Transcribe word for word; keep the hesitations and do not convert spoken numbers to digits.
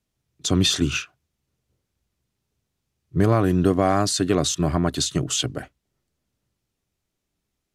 Co myslíš? Mila Lindová seděla s nohama těsně u sebe.